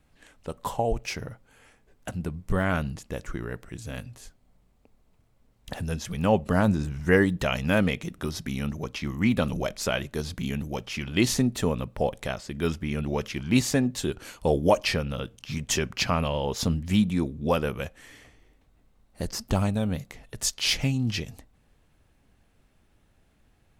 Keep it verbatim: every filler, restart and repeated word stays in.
the culture, and the brand that we represent. And as we know, brand is very dynamic. It goes beyond what you read on the website. It goes beyond what you listen to on a podcast. It goes beyond what you listen to or watch on a YouTube channel or some video, whatever. It's dynamic. It's changing.